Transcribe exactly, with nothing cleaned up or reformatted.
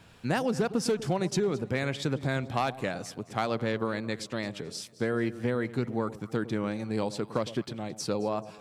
And that was episode twenty-two of the Banished to the Pen podcast with Tyler Baber and Nick Stranchos. Very, very good work that they're doing, and they also crushed it tonight. So uh,